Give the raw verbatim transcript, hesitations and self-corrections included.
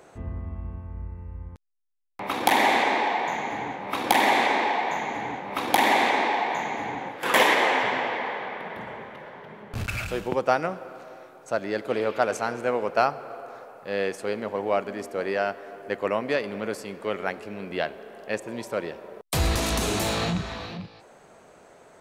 Soy bogotano, salí del Colegio Calasanz de Bogotá, eh, soy el mejor jugador de la historia de Colombia y número cinco del ranking mundial. Esta es mi historia.